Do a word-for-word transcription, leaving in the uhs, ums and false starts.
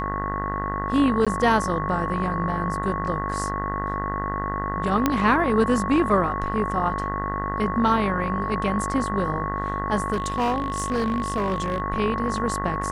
He was dazzled by the young man's good looks. Young Harry with his beaver up, he thought, admiring against his will as the tall, slim soldier paid his respects